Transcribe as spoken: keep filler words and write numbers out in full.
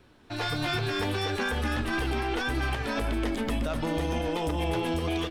Tá bom.